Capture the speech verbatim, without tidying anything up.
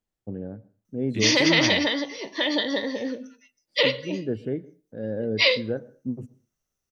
Onu ya. Neydi o? Sydney. Sydney de şey, eee, evet güzel.